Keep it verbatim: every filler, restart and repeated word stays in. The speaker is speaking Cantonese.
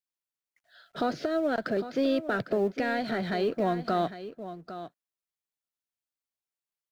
學生話佢知百步街係喺旺角